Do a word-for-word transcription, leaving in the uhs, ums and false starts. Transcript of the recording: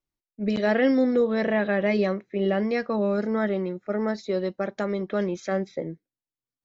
Bigarren Mundu Gerra garaian Finlandiako Gobernuaren Informazio Departamentuan izan zen.